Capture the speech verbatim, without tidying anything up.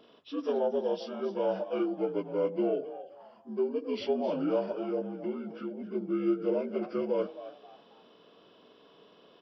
Sida labadaas iyada ay uga badbaado dawladda Soomaaliya ayaa muddooyinkii ugu dambeeyay galaangalkeeda